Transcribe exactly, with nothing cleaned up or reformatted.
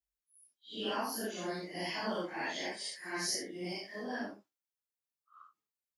He also joined the Hello Project concert unit Hello!